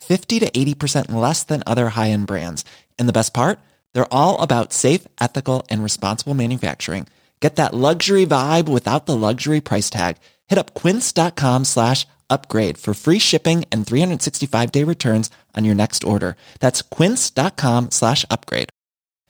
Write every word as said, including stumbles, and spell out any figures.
fifty to eighty percent less than other high-end brands. And the best part? They're all about safe, ethical, and responsible manufacturing. Get that luxury vibe without the luxury price tag. Hit up quince.com slash upgrade for free shipping and three sixty-five day returns on your next order. That's quince.com slash upgrade.